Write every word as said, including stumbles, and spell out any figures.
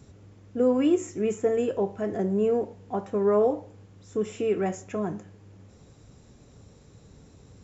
Louis recently opened a new Ootoro Sushi Restaurant